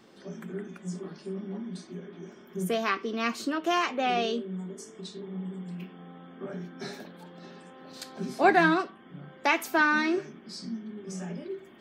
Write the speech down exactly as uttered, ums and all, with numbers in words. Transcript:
Say Happy National Cat Day. Or don't. That's fine. Excited?